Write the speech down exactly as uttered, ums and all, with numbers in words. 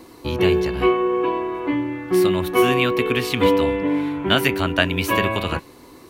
言いたいんじゃない。その普通によって苦しむ人をなぜ簡単に見捨てることが